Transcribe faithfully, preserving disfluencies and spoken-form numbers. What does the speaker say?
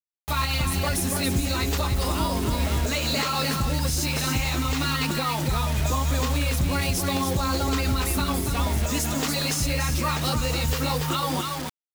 Versus and be like, fuck a hoe. Lately all this bullshit done had my mind gone. Bumping wigs, brainstorm while I'm in my zone. This the realest shit I drop other than float on.